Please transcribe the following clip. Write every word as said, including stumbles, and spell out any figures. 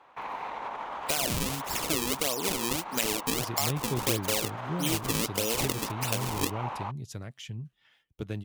Does it make or do? So, yeah, it's an activity, no, you're writing, it's an action, but then